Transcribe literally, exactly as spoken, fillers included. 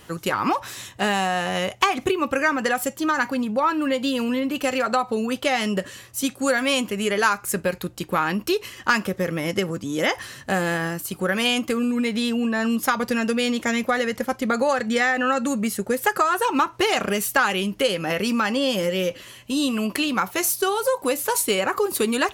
salutiamo, eh, è il primo programma della settimana, quindi buon lunedì, un lunedì che arriva dopo un weekend sicuramente di relax per tutti quanti, anche per me devo dire, eh, sicuramente un lunedì, un, un sabato e una domenica nei quali avete fatto i bagordi, eh, non ho dubbi su questa cosa, ma per restare in tema e rimanere in un clima festoso, questa sera Consuegno la